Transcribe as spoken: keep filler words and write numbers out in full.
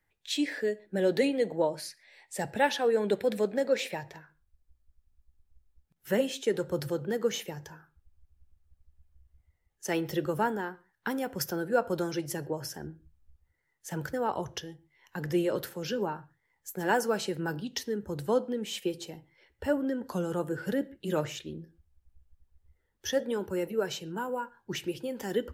Cichy, melodyjny głos zapraszał ją do podwodnego świata. Wejście do podwodnego świata. Zaintrygowana, Ania postanowiła podążyć za głosem. Zamknęła oczy, a gdy je otworzyła, znalazła się w magicznym podwodnym świecie, pełnym kolorowych ryb i roślin. Przed nią pojawiła się mała, uśmiechnięta rybka